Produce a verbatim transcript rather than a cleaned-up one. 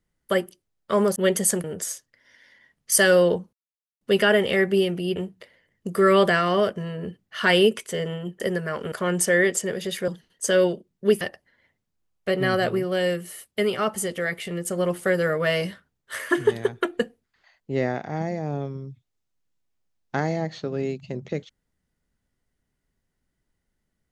like almost went to some. So we got an Airbnb and grilled out and hiked and in the mountain concerts, and it was just real. So we thought, but now that we Mm-hmm. live in the opposite direction, it's a little further away. Yeah. Yeah, I um I actually can picture